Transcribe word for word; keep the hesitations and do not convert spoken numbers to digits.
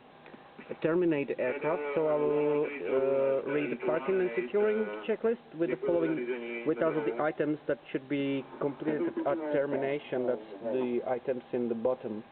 terminate the aircraft, so I will uh, read the parking and securing checklist with the following, with all of the items that should be completed at termination. That's the items in the bottom.